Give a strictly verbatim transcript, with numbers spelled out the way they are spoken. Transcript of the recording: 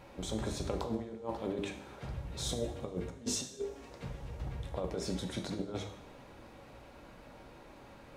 Il me semble que c'est un cambrioleur avec son euh, policier. On va passer tout de suite aux images.